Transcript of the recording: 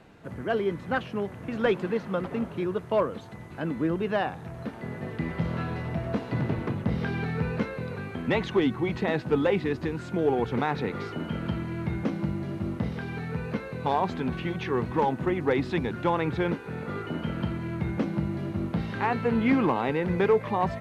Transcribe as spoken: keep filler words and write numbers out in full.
The Pirelli International is later this month in Kiel de Forest, and we'll be there. Next week we test the latest in small automatics. Past and future of Grand Prix racing at Donington, and the new line in middle-class